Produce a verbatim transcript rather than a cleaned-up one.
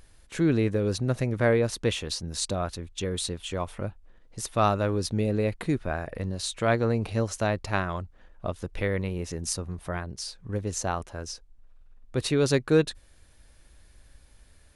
Truly there was nothing very auspicious in the start of Joseph Joffre. His father was merely a cooper in a straggling hillside town of the Pyrenees in southern France, Rivesaltas. But he was a good